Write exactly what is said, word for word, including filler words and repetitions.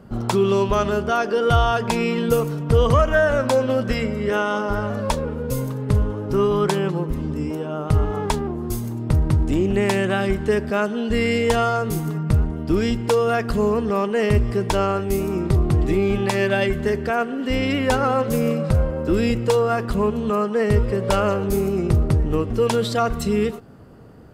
কুলমান দাগ লাগিল তোরে মন দিয়া, তোরে মন দিয়া, দিনে রাইতে কান্দি আমি, তুই তো এখন অনেক দামি। দিনে রাইতে কান্দি আমি, তুই তো এখন অনেক দামি। নতুন সাথী